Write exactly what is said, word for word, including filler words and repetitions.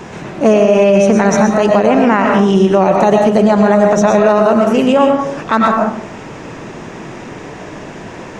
eh, Semana Santa y Cuaresma, y los altares que teníamos el año pasado en los domicilios han pasado.